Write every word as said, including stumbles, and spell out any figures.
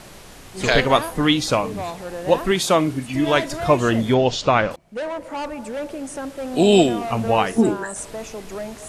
So okay. Pick about three songs. What three songs would you like to cover in your style? They were probably drinking something. Ooh, you know, and why? Uh, special drinks